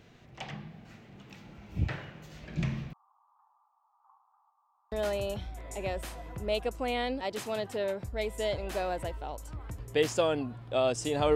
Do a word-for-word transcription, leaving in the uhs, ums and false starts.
Really, I guess, make a plan. I just wanted to race it and go as I felt. Based on uh, seeing how